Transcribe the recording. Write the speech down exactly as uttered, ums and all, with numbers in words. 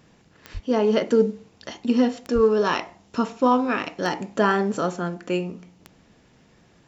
ya you had to you have to like perform right like dance or something